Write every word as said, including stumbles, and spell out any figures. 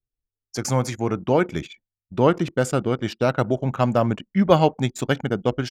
sechsundneunzig wurde deutlich, deutlich besser, deutlich stärker. Bochum kam damit überhaupt nicht zurecht mit der Doppel